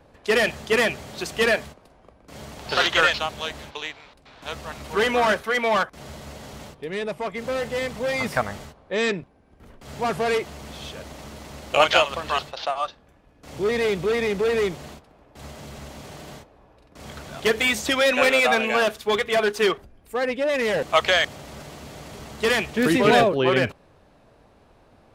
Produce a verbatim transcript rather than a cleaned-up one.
Get in, get in, just get in. Try to get in. Stop like bleeding. Three more, three more. Get me in the fucking bird game, please. I'm coming. In. Come on, Freddy. Shit. Watch out for the front facade. Bleeding, bleeding, bleeding. Get these two in, Winnie, and then lift. We'll get the other two. Freddy, get in here. Okay. Get in. Juicy, load. Load in.